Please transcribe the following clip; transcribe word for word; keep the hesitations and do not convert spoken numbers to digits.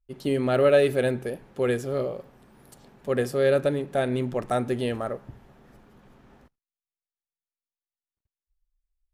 Y Kimimaro era diferente, por eso, por eso era tan, tan importante Kimimaro.